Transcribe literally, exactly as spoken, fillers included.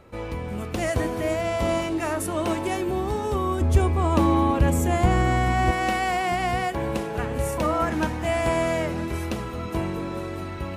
No te detengas, hoy hay mucho por hacer. Transfórmate.